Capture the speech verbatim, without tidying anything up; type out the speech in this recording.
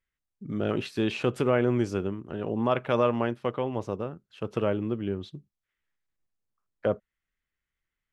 Ben işte Shutter Island izledim. Hani onlar kadar mindfuck olmasa da Shutter Island'ı biliyor musun? Ya